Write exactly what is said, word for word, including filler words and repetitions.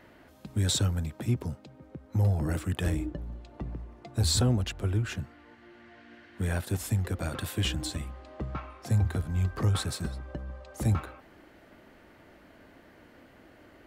We are so many people, more every day. There's so much pollution. We have to think about efficiency, think of new processes, think